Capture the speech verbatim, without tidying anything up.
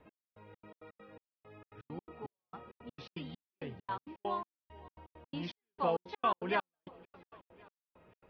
如果你是一个阳光，你是否照亮